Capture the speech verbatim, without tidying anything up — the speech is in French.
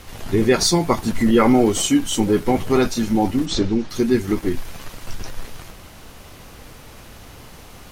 Les versants, particulièrement au sud, sont des pentes relativement douces et donc très développées.